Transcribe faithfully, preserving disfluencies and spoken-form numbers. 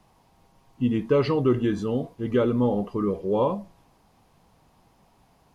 Il est agent de liaison également entre le roi,